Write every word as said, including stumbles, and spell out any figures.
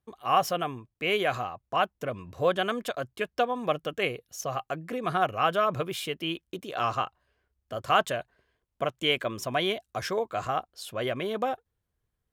आसनं पेयः पात्रं भोजनं च अत्युत्तमं वर्तते सः अग्रिमः राजा भविष्यति इति आह तथा च प्रत्येकं समये अशोकः स्वयमेव